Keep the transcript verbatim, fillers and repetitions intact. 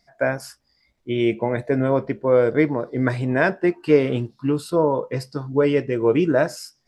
y con este nuevo tipo de ritmo. Imagínate que incluso estos güeyes de gorilas